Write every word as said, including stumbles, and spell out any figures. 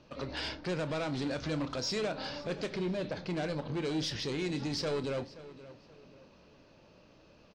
ثلاثة برامج الأفلام القصيرة. التكريمات حكينا عليهم قبيله، يوسف شاهين، إدريس ودراو.